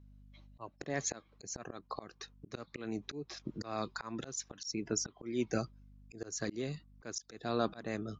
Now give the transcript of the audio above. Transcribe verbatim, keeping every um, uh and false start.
El préssec és el record de plenitud de cambres farcides de collita i de celler que espera la verema.